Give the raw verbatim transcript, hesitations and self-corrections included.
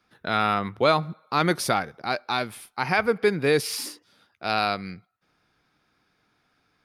Um, well, I'm excited. I, I've I haven't been this um